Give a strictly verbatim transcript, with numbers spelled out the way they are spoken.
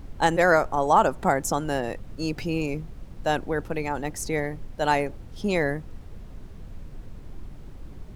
And there are a lot of parts on the E P that we're putting out next year that I hear